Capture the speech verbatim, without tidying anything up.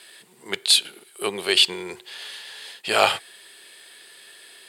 mit irgendwelchen, ja,